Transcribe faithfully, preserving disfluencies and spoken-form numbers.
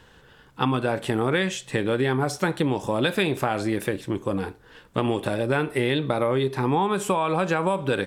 اما در کنارش تعدادی هم هستن که مخالف این فرضیه فکر میکنن و معتقدن علم برای تمام سوالها جواب داره.